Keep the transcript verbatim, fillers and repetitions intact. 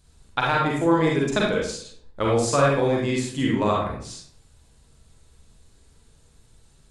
I have before me The Tempest, and will cite only these few lines.